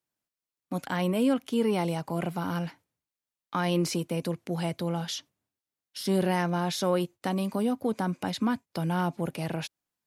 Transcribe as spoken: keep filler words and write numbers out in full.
Mut aina ei ol kirjailija korvaal. Ain siitä ei tul puhe tulos. Syrää vaan soitta, niin kuin joku tamppais matto naapurkerros.